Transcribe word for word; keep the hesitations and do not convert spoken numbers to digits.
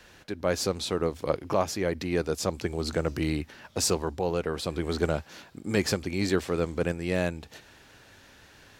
by some sort of uh, glossy idea that something was going to be a silver bullet or something was going to make something easier for them. But in the end,